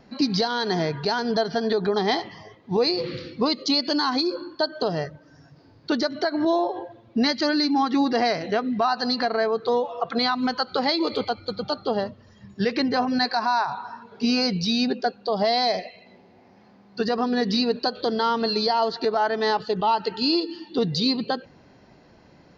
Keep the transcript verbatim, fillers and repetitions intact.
की जान है। ज्ञान दर्शन जो गुण है वही वही चेतना ही तत्व है। तो जब तक वो नेचुरली मौजूद है, जब बात नहीं कर रहे वो तो अपने आप में तत्व है ही, वो तो तत्व तो तत्व है। लेकिन जब हमने कहा कि ये जीव तत्व है, तो जब हमने जीव तत्व नाम लिया, उसके बारे में आपसे बात की, तो जीव तत्व